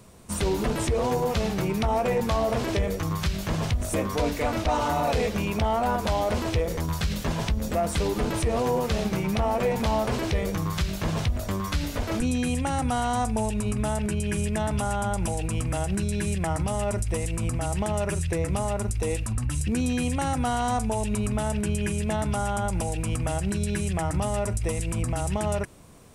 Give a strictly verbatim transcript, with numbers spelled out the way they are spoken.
Soluzione di mare morte, se vuoi campare di mala morte, la soluzione di mare morte. Mi mamamo, mi ma mi mamamo, mi ma mi ma morte, mi ma morte, morte. Mi mamamo, mi ma mi mamamo, mi ma mi ma morte, mi ma morte.